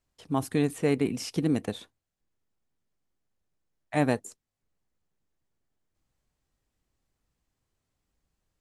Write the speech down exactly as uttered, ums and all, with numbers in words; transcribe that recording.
Masküleniteyle ilişkili midir? Evet.